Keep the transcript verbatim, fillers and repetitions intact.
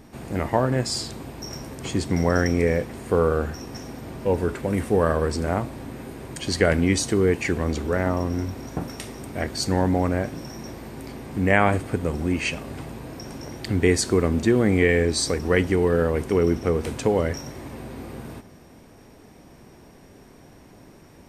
and a harness. She's been wearing it for over twenty-four hours now. She's gotten used to it. She runs around, acts normal in it. Now I've put the leash on. And basically what I'm doing is like regular, like the way we play with a toy.